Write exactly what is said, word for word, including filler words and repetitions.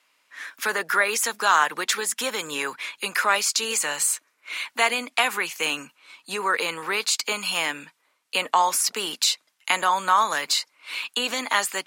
For the grace of God which was given you in Christ Jesus, that in everything you were enriched in him, in all speech and all knowledge, even as the